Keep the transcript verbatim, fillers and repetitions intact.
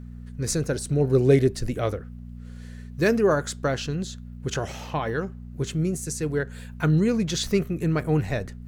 in the sense that it's more related to the other. Then there are expressions which are higher, which means to say where I'm really just thinking in my own head.